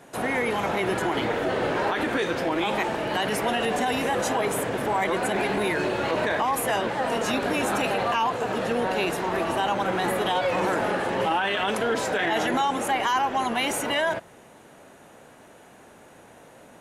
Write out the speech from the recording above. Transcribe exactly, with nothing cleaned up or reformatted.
Free or you want to pay the twenty? I can pay the twenty. Okay. I just wanted to tell you that choice before I did okay. something weird. Okay. Also, could you please take it out of the jewel case for me because I don't want to mess it up for her. I understand. As your mom would say, I don't want to mess it up.